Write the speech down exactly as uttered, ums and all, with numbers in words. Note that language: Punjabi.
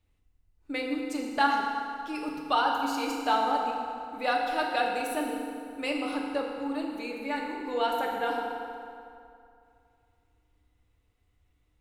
ਮੈਨੂੰ ਚਿੰਤਾ ਹੈ ਕੀ ਉਤਪਾਦ ਵਿਸ਼ੇਸ਼ਤਾਵਾਂ ਦੀ ਵਿਆਖਿਆ ਕਰਦੇ ਸਮੇਂ ਮੈਂ ਮਹੱਤਵਪੂਰਨ ਵੇਰਵਿਆਂ ਨੂੰ ਗੁਆ ਸਕਦਾ ਹਾਂ।